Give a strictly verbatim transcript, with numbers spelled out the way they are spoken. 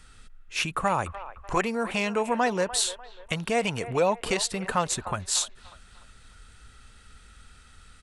she cried, putting her hand over my lips and getting it well kissed in consequence.